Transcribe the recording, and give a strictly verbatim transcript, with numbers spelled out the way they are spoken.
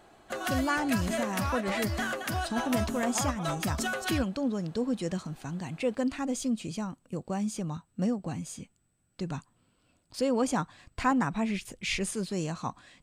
就拉你一下呀，或者是从后面突然吓你一下，这种动作你都会觉得很反感。这跟他的性取向有关系吗？没有关系，对吧？所以我想他哪怕是十四岁也好，